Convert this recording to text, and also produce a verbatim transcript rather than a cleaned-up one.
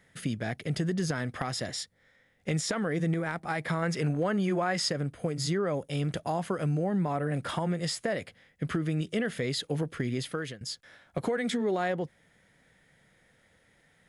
feedback into the design process. In summary, the new app icons in One U I seven point oh aim to offer a more modern and calming aesthetic, improving the interface over previous versions. According to reliable